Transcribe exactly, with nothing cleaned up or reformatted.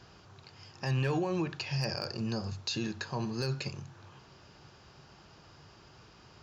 and no one would care enough to come looking.